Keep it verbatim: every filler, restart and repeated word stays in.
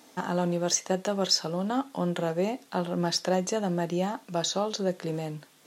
A la Universitat de Barcelona, on rebé el mestratge de Marià Bassols de Climent.